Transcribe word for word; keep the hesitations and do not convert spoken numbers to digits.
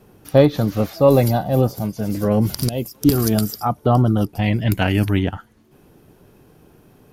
Patients with Zollinger-Ellison syndrome may experience abdominal pain and diarrhea.